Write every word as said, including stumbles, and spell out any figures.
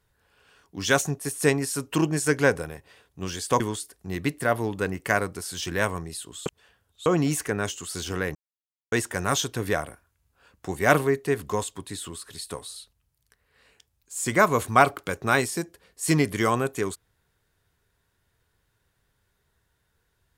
Ужасните сцени са трудни за гледане, но жестокост не би трябвало да ни кара да съжаляваме Исус. Той не иска нашето съжаление. Той иска нашата вяра. Повярвайте в Господ Исус Христос. Сега в Марк петнайсет Синедрионът е